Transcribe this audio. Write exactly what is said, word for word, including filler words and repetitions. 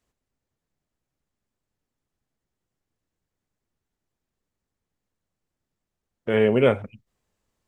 Eh, mira,